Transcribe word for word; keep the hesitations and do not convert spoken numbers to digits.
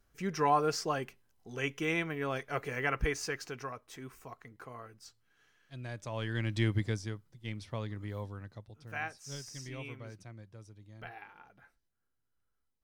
If you draw this like late game and you're like, okay, I got to pay six to draw two fucking cards. And that's all you're going to do because the game's probably going to be over in a couple turns. That it's going to be over by the time it does it again. Bad.